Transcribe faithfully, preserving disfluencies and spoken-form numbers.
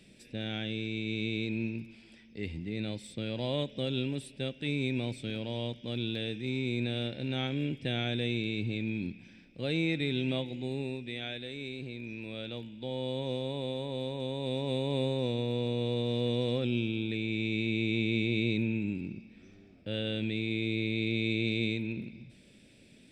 نستعين اهدنا الصراط المستقيم صراط الذين أنعمت عليهم غير المغضوب عليهم ولا الضالين آمين.